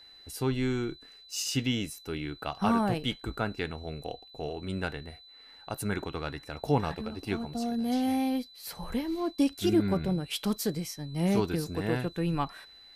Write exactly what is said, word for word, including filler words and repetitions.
そういうシリーズというか、あるトピック関係の本をこうみんなでね集めることができたらコーナーとかできるかもしれないし、ね、なるほどね。それもできることの一つですね、うん、そうですね。ということをちょっと今